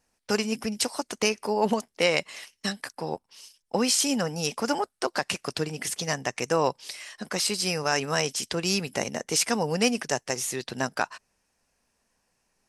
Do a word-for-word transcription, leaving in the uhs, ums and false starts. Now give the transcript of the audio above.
鶏肉にちょこっと抵抗を持って、なんかこう、美味しいのに、子供とか結構鶏肉好きなんだけど、なんか主人はいまいち鶏みたいな。で、しかも胸肉だったりするとなんか、